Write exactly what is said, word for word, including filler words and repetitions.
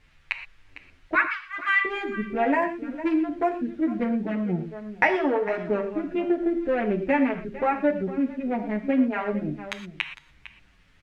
Kwame Nkrumah nye dukplɔla si si nukpɔ susu de ŋgɔ me eye wòwɔ dɔ kutrikututɔe le Ghana dukɔa ƒe ɖokuiɖiwɔwɔ ƒe nyawo me.